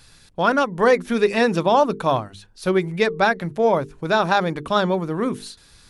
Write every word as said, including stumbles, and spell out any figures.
Why not break through the ends of all the cars so we can get back and forth without having to climb over the roofs?